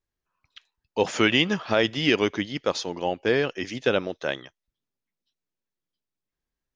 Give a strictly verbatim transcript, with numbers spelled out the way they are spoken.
Orpheline, Heidi est recueillie par son grand-père et vit à la montagne.